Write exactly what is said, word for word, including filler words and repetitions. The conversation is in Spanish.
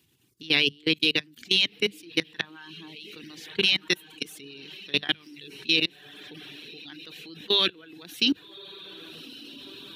y ahí le llegan clientes y ella trabaja ahí con los clientes que se fregaron el pie jugando fútbol o algo así.